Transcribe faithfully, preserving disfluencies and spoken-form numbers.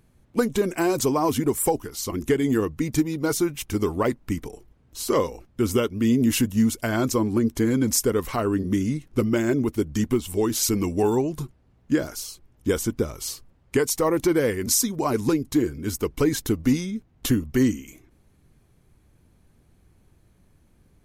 LinkedIn Ads allows you to focus on getting your B two B message to the right people. So, does that mean you should use ads on LinkedIn instead of hiring me, the man with the deepest voice in the world? Yes. Yes, it does. Get started today and see why LinkedIn is the place to be to be.